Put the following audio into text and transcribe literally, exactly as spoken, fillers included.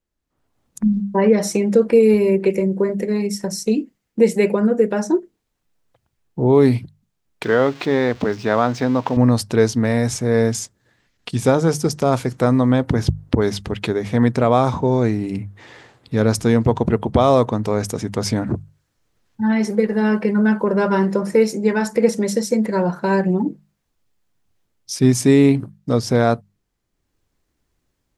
Vaya, siento que, que te encuentres así. ¿Desde cuándo te pasa? Uy, creo que pues ya van siendo como unos tres meses. Quizás esto está afectándome pues, pues porque dejé mi trabajo y, y ahora estoy un poco preocupado con toda esta situación. Ah, es verdad que no me acordaba. Entonces llevas tres meses sin trabajar, ¿no? Sí, sí, o sea,